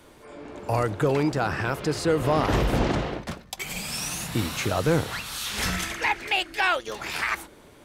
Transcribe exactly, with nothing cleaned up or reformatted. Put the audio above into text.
are going to have to survive each other. Let me go, you half